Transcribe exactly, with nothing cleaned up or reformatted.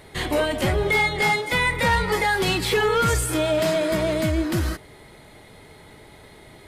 我等等等等等不到你出现。